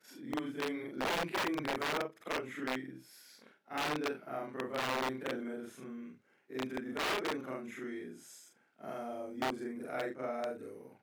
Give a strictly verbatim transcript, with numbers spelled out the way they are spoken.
using linking developed countries and um, providing telemedicine into developing countries uh, using the iPad or